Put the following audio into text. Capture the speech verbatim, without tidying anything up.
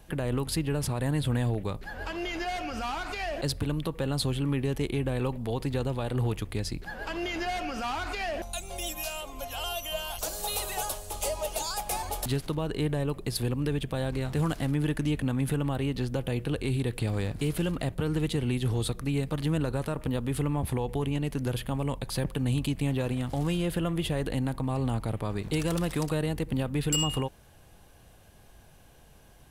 एक डायलॉग सी जिहड़ा सारिਆਂ ने सुनिया होगा। इस फिल्म तो पहला सोशल मीडिया ते यह डायलॉग बहुत ही ज़्यादा वायरल हो चुकिया सी। जिस तो बाद यह डायलॉग इस फिल्म दे विच पाया गया ते हुण एमी विर्क दी एक नवीं फिल्म आ रही है जिसका टाइटल यही रखा हुआ है। यह फिल्म अप्रैल दे विच रिलीज हो सकती है, पर जिवें लगातार पंजाबी फिल्मां फ्लॉप हो रही ने ते दर्शकों वालों एक्सैप्ट नहीं कीतियां जा रही, उवें ही यह फिल्म भी शायद इन्ना कमाल ना कर पावे। यह गल मैं क्यों कह रहा ते पंजाबी फिल्मां फ्लॉप